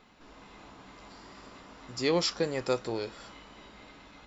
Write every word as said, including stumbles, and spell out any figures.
девушка не татуев